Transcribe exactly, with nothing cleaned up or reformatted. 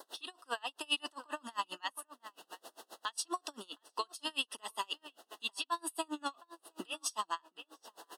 広く空いているところがあります。足元にご注意ください。いちばん線の電車は